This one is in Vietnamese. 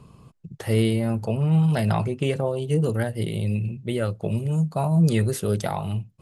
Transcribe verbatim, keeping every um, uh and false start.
Thì cũng này nọ kia kia thôi, chứ thực ra thì bây giờ cũng có nhiều cái sự lựa chọn.